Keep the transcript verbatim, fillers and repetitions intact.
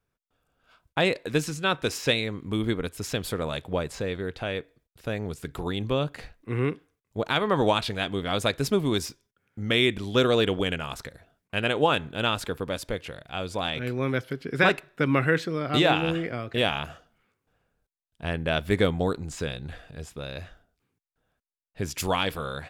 I this is not the same movie, but it's the same sort of like white savior type thing. Was the Green Book? Mm-hmm. Well, I remember watching that movie. I was like, this movie was made literally to win an Oscar, and then it won an Oscar for Best Picture. I was like, it won Best Picture. Is that like the Mahershala Ali yeah, movie? Oh, okay. Yeah. And uh, Viggo Mortensen is the his driver.